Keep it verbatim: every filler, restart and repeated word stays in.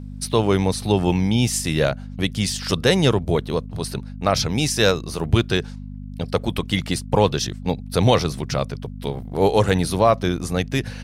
Використовуємо слово «місія» в якійсь щоденній роботі. От, допустим, наша місія – зробити таку-то кількість продажів. Ну, це може звучати, тобто організувати, знайти.